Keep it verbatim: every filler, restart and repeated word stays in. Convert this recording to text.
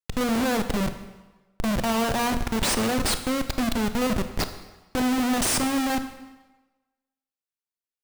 to America, and our actors are expert in the robots. When you have seen that